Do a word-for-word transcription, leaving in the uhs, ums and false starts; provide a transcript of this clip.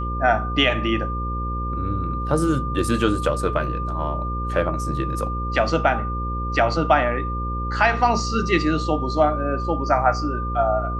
啊 D and D 的。嗯，它是也是就是角色扮演，然后开放世界那种。角色扮演，角色扮演，开放世界其实说不算，呃，说不上它是呃